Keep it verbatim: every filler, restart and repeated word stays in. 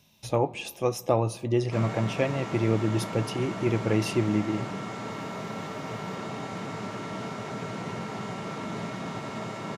Сообщество стало свидетелем окончания периода деспотии и репрессий в Ливии.